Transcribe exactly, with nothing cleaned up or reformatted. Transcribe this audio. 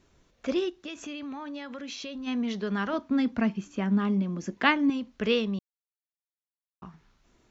Третья церемония вручения Международной профессиональной музыкальной премии.